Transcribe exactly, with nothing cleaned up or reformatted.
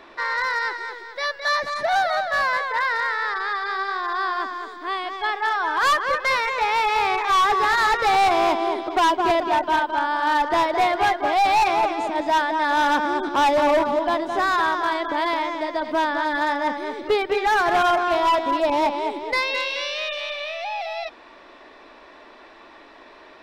सजाना आयो कर सामय बहन दफन बीबी रो रो के आदिए नहीं